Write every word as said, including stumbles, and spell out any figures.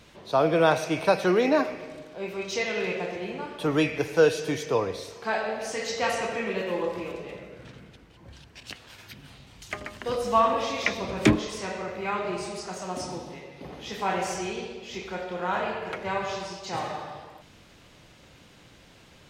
So I'm going to ask Ekaterina to read the first two stories. Să citească primele două pilde. Toți vameșii și păcătoșii se apropiau de Iisus ca să-L asculte. Și farisei și cărturarii cârteau și ziceau: